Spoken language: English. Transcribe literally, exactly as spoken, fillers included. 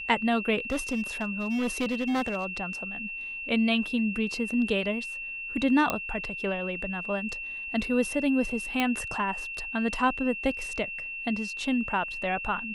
At no great distance from whom was seated another old gentleman, in nankeen breeches and gaiters, who did not look particularly benevolent, and who was sitting with his hands clasped on the top of a thick stick, and his chin propped thereupon.